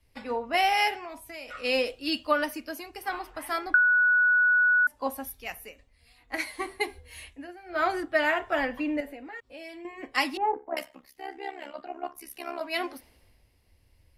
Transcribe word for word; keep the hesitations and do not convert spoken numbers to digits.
llover, no sé, eh, y con la situación que estamos pasando, cosas que hacer. Entonces nos vamos a esperar para el fin de semana. En, ayer, pues, porque ustedes vieron el otro vlog, si es que no lo vieron, pues